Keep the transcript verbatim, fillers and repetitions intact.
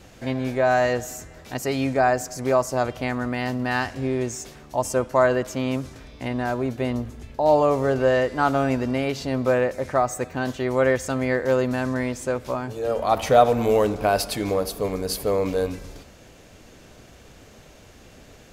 And you guys, I say you guys because we also have a cameraman, Matt, who's also part of the team. And uh, we've been all over the, not only the nation, but across the country. What are some of your early memories so far? You know, I've traveled more in the past two months filming this film than